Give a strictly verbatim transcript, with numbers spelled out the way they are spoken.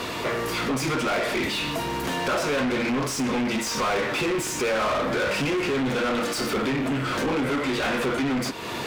Und sie wird leitfähig. Das werden wir nutzen, um die zwei Pins der, der Klinke miteinander zu verbinden, ohne wirklich eine Verbindung zu